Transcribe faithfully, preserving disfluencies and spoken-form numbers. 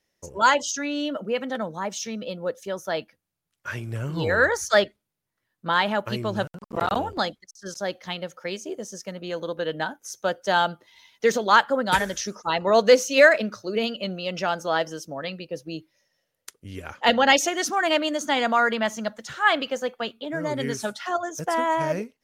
Live stream. We haven't done a live stream in what feels like I know years. Like my how people have grown. Like this is like kind of crazy. This is going to be a little bit of nuts, but um, there's a lot going on in the true crime world this year, including in me and John's lives this morning because we. Yeah. And when I say this morning, I mean this night. I'm already messing up the time because like my internet no, in this hotel is bad. Okay.